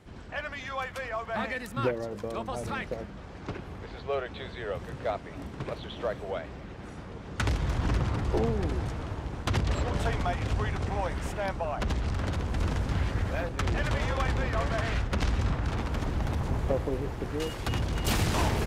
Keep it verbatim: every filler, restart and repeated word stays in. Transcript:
Enemy U A V overhead. Target is marked. Right Go for strike. This is loader two zero. Good copy. Cluster strike away. Ooh. Your teammate is redeploying. Stand by. Enemy U A V overhead.